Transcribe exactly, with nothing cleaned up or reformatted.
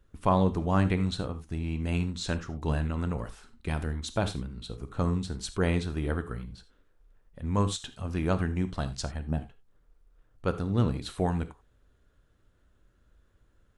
Followed the windings of the main central glen on the north, gathering specimens of the cones and sprays of the evergreens, and most of the other new plants I had met. But the lilies formed the